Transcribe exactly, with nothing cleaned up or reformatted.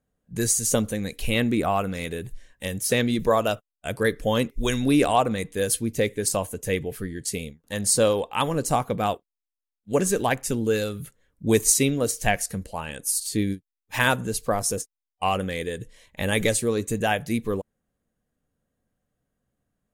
this is something that can be automated. And Sammy, you brought up a great point. When we automate this, we take this off the table for your team. And so I want to talk about what is it like to live with seamless tax compliance, to have this process automated, and I guess really to dive deeper.